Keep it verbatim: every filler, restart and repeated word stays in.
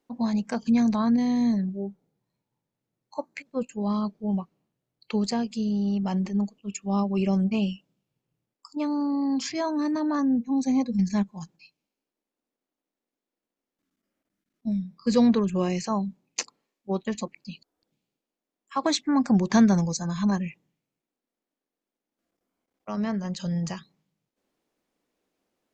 라고 하니까 그냥 나는 뭐 커피도 좋아하고 막 도자기 만드는 것도 좋아하고 이런데 그냥 수영 하나만 평생 해도 괜찮을 것 같아. 응, 그 정도로 좋아해서 뭐 어쩔 수 없지. 하고 싶은 만큼 못 한다는 거잖아, 하나를. 그러면 난 전자.